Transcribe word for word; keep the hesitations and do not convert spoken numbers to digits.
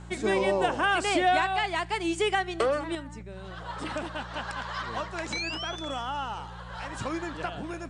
근데 약간 약간 이질감 있는 두 명 지금. 어떤 액션을 따로 놀아. 아니 저희는 딱 보면은